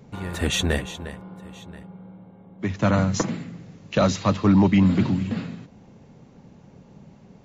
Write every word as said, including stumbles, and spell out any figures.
تشنه. بهتر است که از فتح المبین بگویی.